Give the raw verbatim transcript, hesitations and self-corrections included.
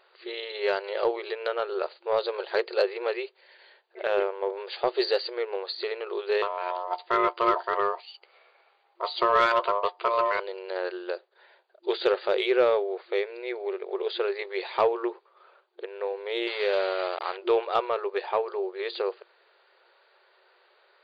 في يعني قوي، لان انا في معظم الحاجات القديمه دي آه مش حافظ اسامي الممثلين القدام. بس هو يعني كان بيتكلم عن ان الاسره فقيره وفاهمني، والاسره دي بيحاولوا انهم ايه عندهم امل وبيحاولوا وبيسعوا